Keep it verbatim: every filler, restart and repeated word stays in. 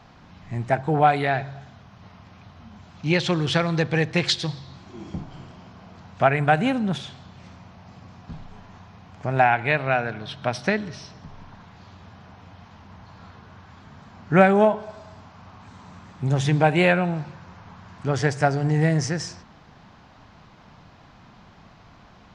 en Tacubaya, y eso lo usaron de pretexto para invadirnos con la guerra de los pasteles. Luego nos invadieron los estadounidenses